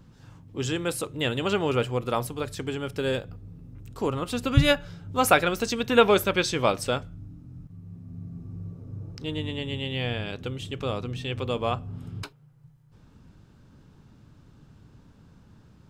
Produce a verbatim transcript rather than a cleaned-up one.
Użyjmy sobie... Nie no, nie możemy używać Ward Ramsu, bo tak czy będziemy wtedy... Kurde, no przecież to będzie masakra, my stracimy tyle wojsk na pierwszej walce. Nie, nie, nie, nie, nie, nie, nie, to mi się nie podoba, to mi się nie podoba.